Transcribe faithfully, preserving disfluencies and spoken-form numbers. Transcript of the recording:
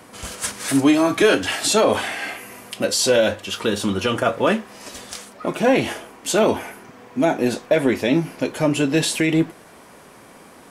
And we are good. So let's uh, just clear some of the junk out the way. Okay, so that is everything that comes with this three D